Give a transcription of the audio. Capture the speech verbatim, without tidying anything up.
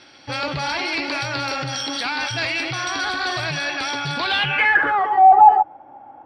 by